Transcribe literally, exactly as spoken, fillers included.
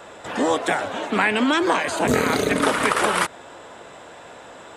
Mutter, meine Mama ist heute Abend im Publikum.